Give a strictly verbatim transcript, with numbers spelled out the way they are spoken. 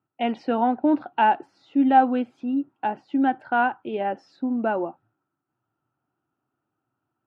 Elle se rencontre à Sulawesi, à Sumatra et à Sumbawa.